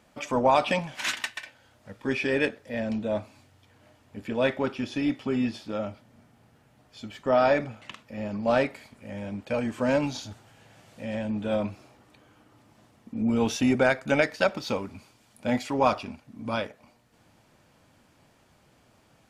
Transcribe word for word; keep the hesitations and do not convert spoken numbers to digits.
Thanks for watching. I appreciate it, and uh, if you like what you see, please uh, subscribe and like and tell your friends, and um, we'll see you back in the next episode. Thanks for watching. Bye.